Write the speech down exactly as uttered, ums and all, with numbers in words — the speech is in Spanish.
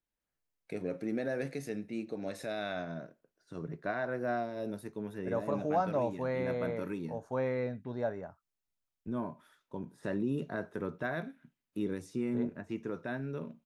que fue la primera vez que sentí como esa sobrecarga, no sé cómo se ¿Pero dirá, fue en la jugando o pantorrilla, en la fue, o pantorrilla. fue en tu día a día? No, com- salí a trotar y recién ¿Sí? así trotando.